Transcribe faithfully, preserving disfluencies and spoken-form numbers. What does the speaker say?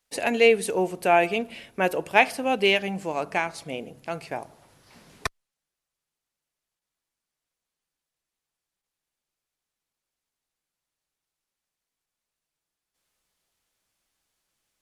en levensovertuiging met oprechte waardering voor elkaars mening. Dank u wel.